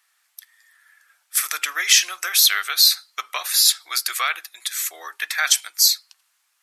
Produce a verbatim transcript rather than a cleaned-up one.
For the duration of their service, the Buffs was divided into four detachments.